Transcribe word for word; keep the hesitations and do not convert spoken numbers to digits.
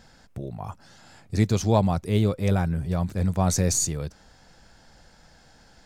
puumaa. Ja sitten jos huomaa, että ei ole elänyt ja on tehnyt vaan sessioita,